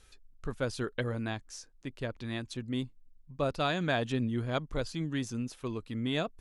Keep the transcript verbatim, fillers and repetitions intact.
Professor Aronnax, the captain answered me. But I imagine you have pressing reasons for looking me up.